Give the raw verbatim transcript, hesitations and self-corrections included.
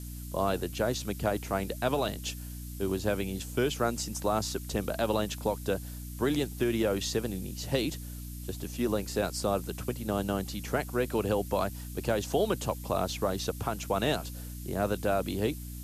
by the Jason McKay trained Avalanche, who was having his first run since last September. Avalanche clocked a brilliant thirty oh seven in his heat, just a few lengths outside of the twenty-nine ninety track record held by McKay's former top-class racer Punch One Out. The other Derby heat